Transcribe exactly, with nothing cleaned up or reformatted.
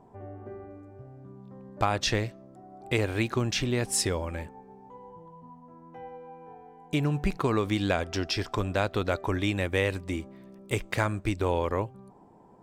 Pace e riconciliazione. In un piccolo villaggio circondato da colline verdi e campi d'oro,